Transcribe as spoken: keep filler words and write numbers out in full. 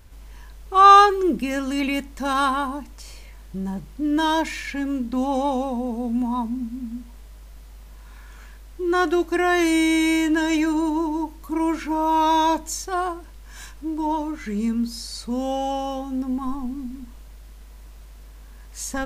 Ангелы летать над нашим домом, над Украиною кружатся Божьим сонмом.